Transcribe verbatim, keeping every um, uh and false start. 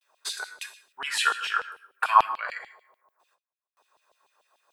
Researcher Conway.